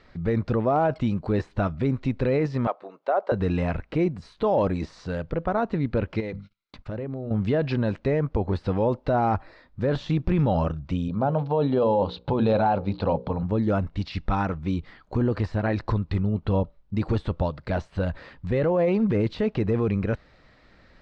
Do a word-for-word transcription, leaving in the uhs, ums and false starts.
Bentrovati in questa ventitreesima puntata delle Arcade Stories. Preparatevi perché faremo un viaggio nel tempo, questa volta verso i primordi, ma non voglio spoilerarvi troppo, non voglio anticiparvi quello che sarà il contenuto di questo podcast. Vero è invece che devo ringraziare